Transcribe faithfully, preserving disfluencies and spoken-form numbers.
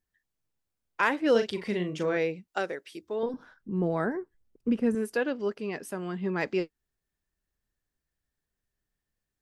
I feel like you could enjoy other people more, because instead of looking at someone who might be